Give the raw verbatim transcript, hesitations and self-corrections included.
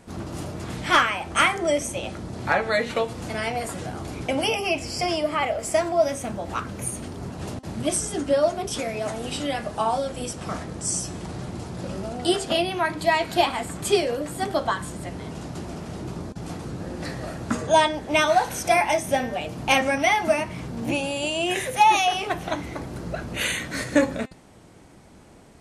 Hi, I'm Lucy. I'm Rachel. And I'm Isabel. And we are here to show you how to assemble the Simple Box. This is a bill of material and you should have all of these parts. Each eighty mark drive kit has two Simple Boxes in it. Now let's start assembling. And remember, be safe!